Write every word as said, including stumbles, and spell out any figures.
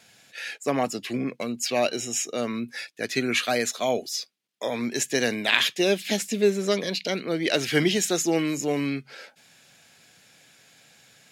Sommer zu tun. Und zwar ist es ähm, der Titel Schrei ist raus. Um, ist der denn nach der Festivalsaison entstanden oder wie? Also für mich ist das so ein, so ein